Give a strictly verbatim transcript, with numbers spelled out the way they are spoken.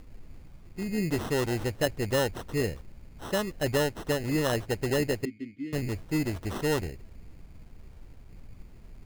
Eating disorders affect adults too. Some adults don't realize that the way that they've been dealing with food is disordered.